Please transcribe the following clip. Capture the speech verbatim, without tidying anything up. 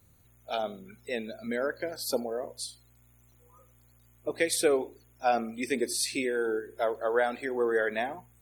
um, in America, somewhere else? Okay, so um, you think it's here, uh, around here where we are now?